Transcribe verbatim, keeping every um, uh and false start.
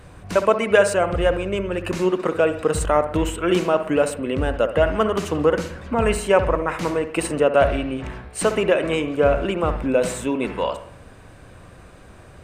Seperti biasa, meriam ini memiliki peluru berkaliber seratus lima belas milimeter dan menurut sumber, Malaysia pernah memiliki senjata ini setidaknya hingga lima belas unit, bos.